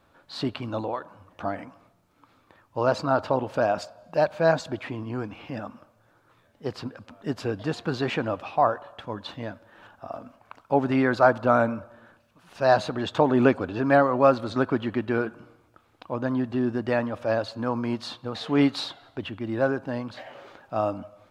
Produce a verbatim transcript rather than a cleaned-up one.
seeking the Lord, praying. Well, that's not a total fast. That fast is between you and Him. It's a, it's a disposition of heart towards Him. Um, over the years, I've done fasts that were just totally liquid. It didn't matter what it was. If it was liquid, you could do it. Or then you do the Daniel fast, no meats, no sweets, but you could eat other things. Um,